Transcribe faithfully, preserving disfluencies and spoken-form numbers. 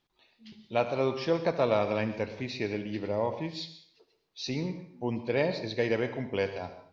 La traducció al català de la interfície de LibreOffice cinc punt tres és gairebé completa.